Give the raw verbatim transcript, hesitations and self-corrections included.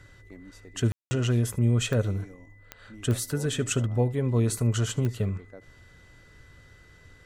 Czy wierzę, że jest miłosierny? Czy wstydzę się przed Bogiem, bo jestem grzesznikiem?